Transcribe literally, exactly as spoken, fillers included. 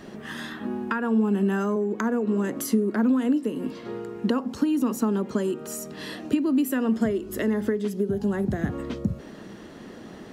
I don't want to know. I don't want to. I don't want anything. Don't, please don't sell no plates. People be selling plates and their fridges be looking like that.